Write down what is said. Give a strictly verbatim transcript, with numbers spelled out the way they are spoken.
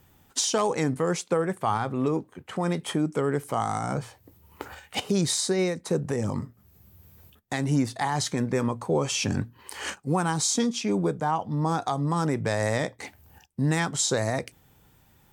So in verse thirty-five, Luke twenty-two thirty-five, he said to them, and he's asking them a question, when I sent you without mo- a money bag, knapsack,